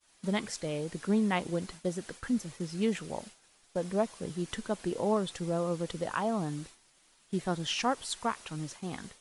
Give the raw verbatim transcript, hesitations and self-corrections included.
The next day the Green Knight went to visit the princess as usual, but directly he took up the oars to row over to the island, he felt a sharp scratch on his hand.